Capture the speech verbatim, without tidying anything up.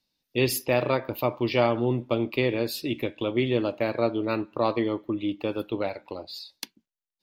És terra que fa pujar amunt penqueres i que clavilla la terra donant pròdiga collita de tubercles.